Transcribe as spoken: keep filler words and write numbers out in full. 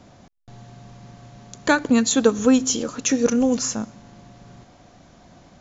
как мне отсюда выйти я хочу вернуться